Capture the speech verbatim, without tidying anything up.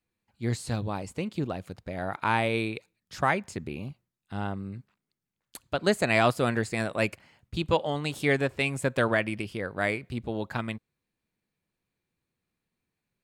You're so wise. Thank you, Life with Bear. I tried to be. Um, but listen, I also understand that like people only hear the things that they're ready to hear, right? People will come in